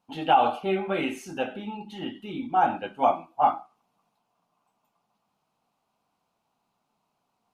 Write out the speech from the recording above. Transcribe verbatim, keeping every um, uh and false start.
知道天卫四的兵至地慢的状况。